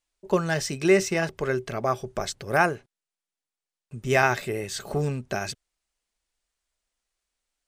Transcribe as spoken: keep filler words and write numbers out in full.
con las iglesias por el trabajo pastoral. Viajes, juntas,